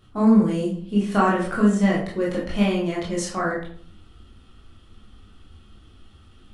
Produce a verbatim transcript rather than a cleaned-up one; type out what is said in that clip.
Only he thought of Cosette with a pang at his heart.